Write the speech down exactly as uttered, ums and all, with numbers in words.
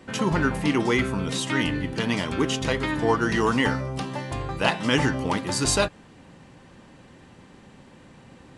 two hundred feet away from the stream, depending on which type of corridor you are near. That measured point is the set.